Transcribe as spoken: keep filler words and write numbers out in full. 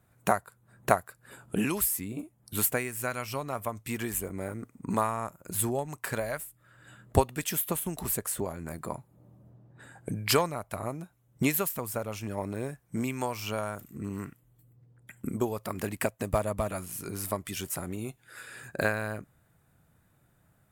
Tak, tak. Lucy zostaje zarażona wampiryzmem, ma złą krew po odbyciu stosunku seksualnego. Jonathan nie został zarażony, mimo że mm, było tam delikatne barabara z, z wampirzycami. E,